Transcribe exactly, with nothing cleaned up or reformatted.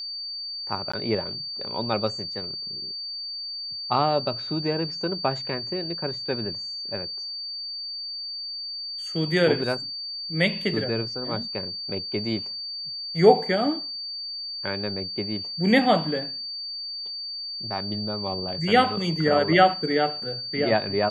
Tahran, İran. Onlar basit canım. Aa bak, Suudi Arabistan'ın başkentini karıştırabiliriz. Evet. Suudi Arabistan. Biraz Mekke'dir. Suudi Arabistan'ın ya. Başkenti. Mekke değil. Yok ya. Yani Mekke değil. Bu ne hadle? Ben bilmem vallahi. Riyad mıydı ya? Riyad'dı, Riyad'dı. Riyad. Riyad.